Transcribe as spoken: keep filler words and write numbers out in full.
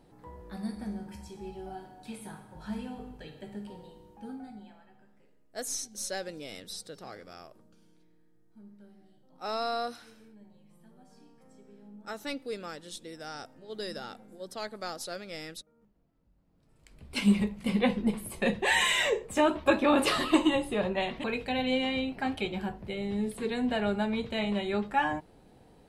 あなたの唇は今朝おはようと言った時にどんなに柔らかく。 That's seven games to talk about. Uh, I think we might just do that. We'll do that. We'll talk about seven games. って言ってるんです。ちょっと気持ち悪いですよね。これから恋愛関係に発展するんだろうなみたいな予感。